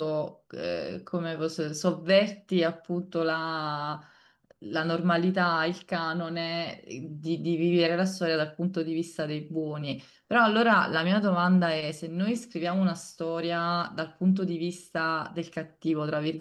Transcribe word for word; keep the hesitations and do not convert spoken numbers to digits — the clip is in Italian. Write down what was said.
eh, come posso- sovverti appunto la, la normalità, il canone di, di vivere la storia dal punto di vista dei buoni. Però allora la mia domanda è se noi scriviamo una storia dal punto di vista del cattivo, tra